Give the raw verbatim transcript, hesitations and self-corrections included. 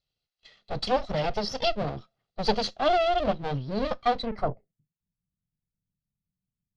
Dat trochreed is der ek noch, dus ik is alle jaren nog mal hiel uit een koop.